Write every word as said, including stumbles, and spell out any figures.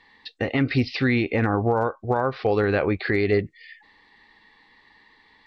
the M P three in our R A R folder that we created.